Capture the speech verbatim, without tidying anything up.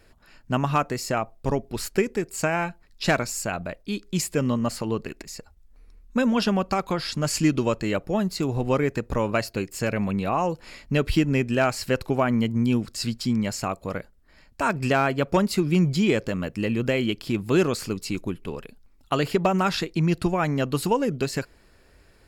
намагатися пропустити це через себе і істинно насолодитися. Ми можемо також наслідувати японців, говорити про весь той церемоніал, необхідний для святкування днів цвітіння сакури. Так, для японців він діятиме, для людей, які виросли в цій культурі. Але хіба наше імітування дозволить досягти